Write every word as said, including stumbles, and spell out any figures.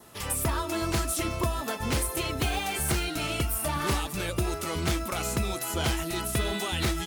Самый лучший повод вместе веселиться. Главное утром не проснуться лицом в оливье.